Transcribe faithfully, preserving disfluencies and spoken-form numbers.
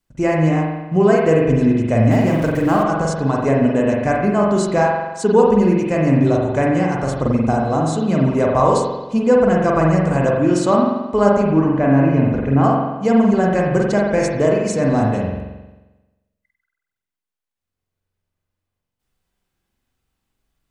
Kematiannya, mulai dari penyelidikannya yang terkenal atas kematian mendadak Kardinal Tuska, sebuah penyelidikan yang dilakukannya atas permintaan langsung Yang Mulia Paus, hingga penangkapannya terhadap Wilson, pelatih burung kanari yang terkenal, yang menghilangkan bercak pes dari East End London.